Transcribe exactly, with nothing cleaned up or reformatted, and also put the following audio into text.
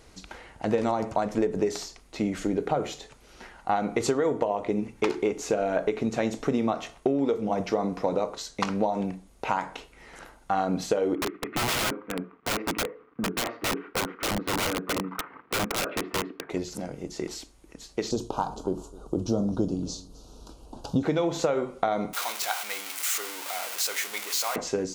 and then I, I deliver this to you through the post. Um, it's a real bargain. It, it's, uh, it contains pretty much all of my drum products in one pack. Um, so if, if you want to, you know, basically get the best of, of drums together, then, then purchase this, because you know, it's, it's, it's, it's just packed with, with drum goodies. You can also um, contact me through uh, the social media sites. There's